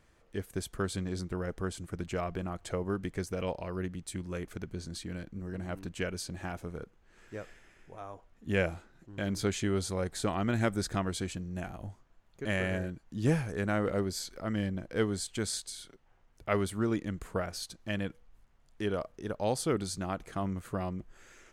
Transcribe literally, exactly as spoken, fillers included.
if this person isn't the right person for the job in October, because that'll already be too late for the business unit and we're going to have mm-hmm. to jettison half of it. Yep. Wow. Yeah. Mm-hmm. And so she was like, so I'm going to have this conversation now. Good and yeah. And I, I was, I mean, it was just, I was really impressed. And it, it, uh, it also does not come from